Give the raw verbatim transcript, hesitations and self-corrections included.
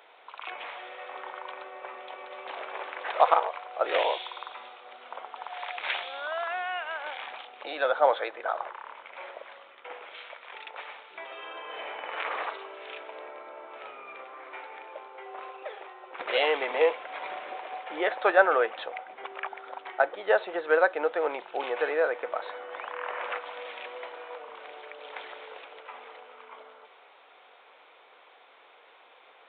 Ajá, adiós. Y lo dejamos ahí tirado. Bien, bien, bien. Y esto ya no lo he hecho. Aquí ya sí que es verdad que no tengo ni puñetera idea de qué pasa.